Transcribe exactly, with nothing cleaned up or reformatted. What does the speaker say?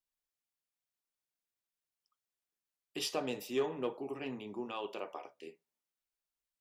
Esta mención no ocurre en ninguna otra parte.